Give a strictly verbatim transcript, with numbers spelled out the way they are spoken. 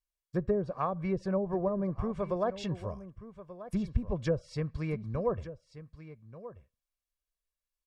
that there's obvious and overwhelming proof of election fraud. These people just simply ignored it.